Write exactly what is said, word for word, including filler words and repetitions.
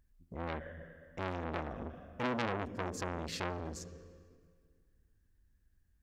Right. And um, anyone who's played so many shows